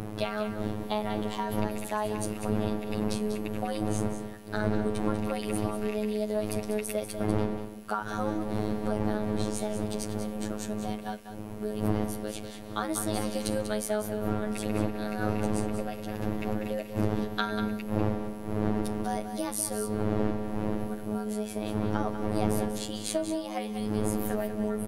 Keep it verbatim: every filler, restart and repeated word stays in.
down, and I have like sides pointed into points, um, which one point is longer than the other. I took those that when we got home, but um, she said I would just keep the neutral trim that up really fast, which honestly I could do it myself if I wanted to. Um, just go back down and never do it. Um, but yeah, so what, what was I saying? Oh, yeah, so she showed me how to do this for like more